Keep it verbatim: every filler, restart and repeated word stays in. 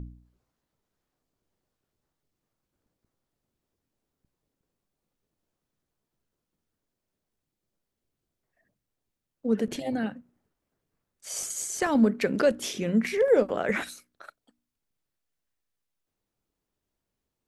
我的天呐，项目整个停滞了，然后